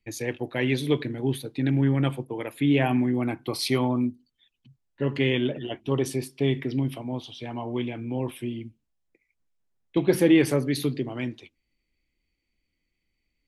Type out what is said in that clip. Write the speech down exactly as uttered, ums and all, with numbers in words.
esa época y eso es lo que me gusta. Tiene muy buena fotografía, muy buena actuación. Creo que el, el actor es este, que es muy famoso, se llama William Murphy. ¿Tú qué series has visto últimamente?